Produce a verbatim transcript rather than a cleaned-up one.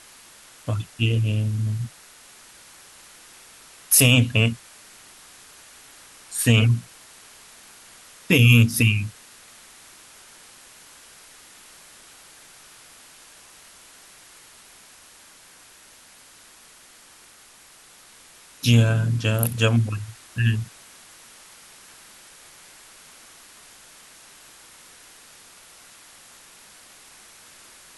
Porque, sim, tem, sim, sim, sim. De, de, de amor. É.